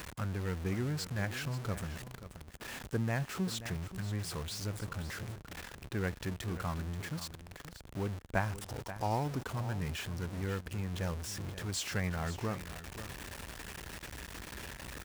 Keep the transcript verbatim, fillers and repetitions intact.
under a vigorous national government, the natural strength and resources of the country, directed to a common interest, would baffle all the combinations of European jealousy to restrain our growth.